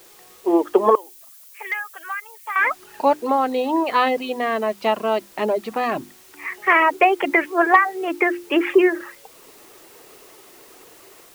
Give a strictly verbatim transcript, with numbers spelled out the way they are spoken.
tung malu. Hello, good morning, sir. Good morning, Irina na charot ano jubam. Ha, take it to full ni to tissue.